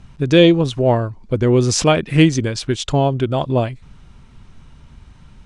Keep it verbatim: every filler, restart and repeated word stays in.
The day was warm, but there was a slight haziness which Tom did not like.